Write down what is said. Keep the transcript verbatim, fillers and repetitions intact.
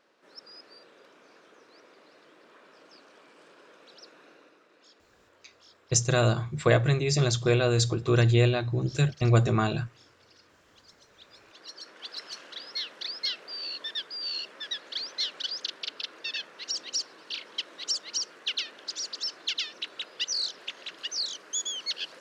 Estrada fue aprendiz en la Escuela de Escultura Yela Gunther en Guatemala.